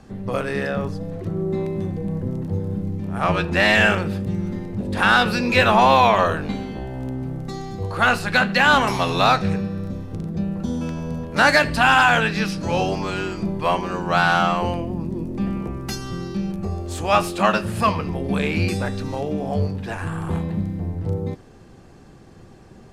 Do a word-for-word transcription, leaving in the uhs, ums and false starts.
buddy else. I'll be damned if times didn't get hard. Well, Christ, I got down on my luck, and, and I got tired of just roaming and bumming around. So I started thumbing my way back to my old hometown.